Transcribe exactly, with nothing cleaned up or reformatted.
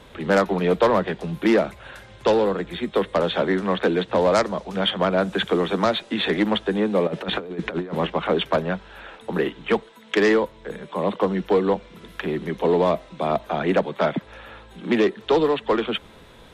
Primera comunidad autónoma que cumplía todos los requisitos para salirnos del estado de alarma una semana antes que los demás y seguimos teniendo la tasa de letalidad más baja de España. Hombre, yo creo, eh, conozco a mi pueblo, que mi pueblo va, va a ir a votar. Mire, todos los colegios